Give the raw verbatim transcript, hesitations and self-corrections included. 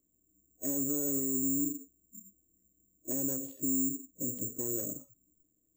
Everly, N F C, and Sephora.